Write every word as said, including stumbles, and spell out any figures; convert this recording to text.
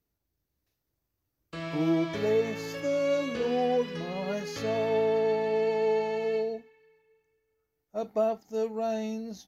Oh, bless the Lord, my soul. Above the rains